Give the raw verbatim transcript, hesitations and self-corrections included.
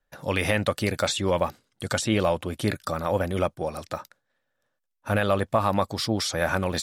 oli hento kirkas juova, joka siilautui kirkkaana oven yläpuolelta. Hänellä oli paha maku suussa ja hän oli